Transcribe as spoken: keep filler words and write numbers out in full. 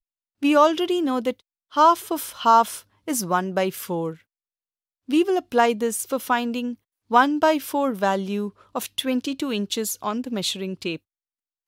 We already know that half of half is one by four. We will apply this for finding one by four value of twenty-two inches on the measuring tape.